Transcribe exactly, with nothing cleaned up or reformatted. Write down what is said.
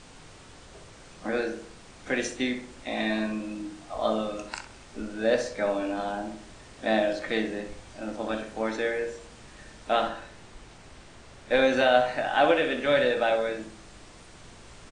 It was pretty steep, and all of this going on. Man, it was crazy. And a whole bunch of forest areas. Uh, it was, uh, I would have enjoyed it if I was